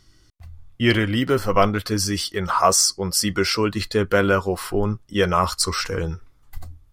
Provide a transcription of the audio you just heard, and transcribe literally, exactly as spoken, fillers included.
Ihre Liebe verwandelte sich in Hass und sie beschuldigte Bellerophon, ihr nachzustellen.